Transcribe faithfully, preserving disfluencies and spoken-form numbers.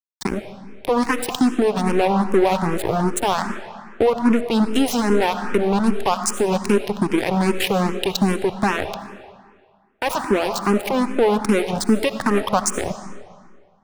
But we had to keep moving along with the wagons all the time, or it would have been easy enough in many parts to locate the hoodie and make sure getting a good bag. As it was, on three or four occasions we did come across them.